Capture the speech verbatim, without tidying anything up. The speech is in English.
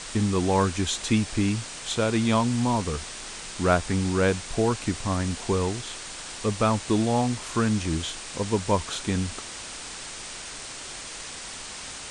In the largest teepee sat a young mother, wrapping red porcupine quills about the long fringes of a buckskin.